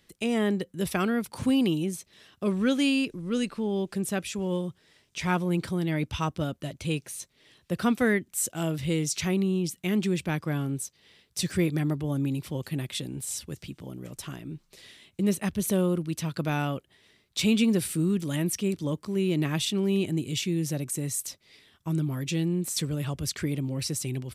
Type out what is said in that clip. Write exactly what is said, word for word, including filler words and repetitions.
and the founder of Queenies, a really, really cool conceptual traveling culinary pop-up that takes the comforts of his Chinese and Jewish backgrounds to create memorable and meaningful connections with people in real time. In this episode, we talk about changing the food landscape locally and nationally and the issues that exist on the margins to really help us create a more sustainable